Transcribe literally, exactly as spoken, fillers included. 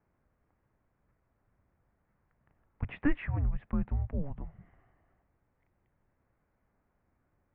Почитай чего-нибудь по этому поводу.